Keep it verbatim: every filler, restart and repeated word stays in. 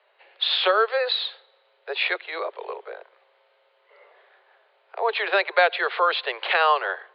service that shook you up a little bit. I want you to think about your first encounter